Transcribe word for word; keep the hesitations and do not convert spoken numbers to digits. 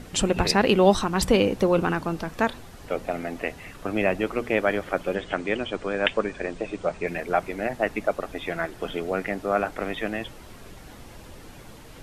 suele pasar, sí. Y luego jamás te, te vuelvan a contactar. Totalmente. Pues mira, yo creo que hay varios factores también, no se puede dar por diferentes situaciones. La primera es la ética profesional, pues igual que en todas las profesiones,